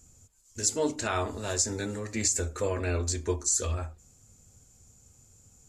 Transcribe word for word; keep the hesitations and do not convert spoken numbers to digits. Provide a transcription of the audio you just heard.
The small town lies in the northeastern corner of the Buksoa.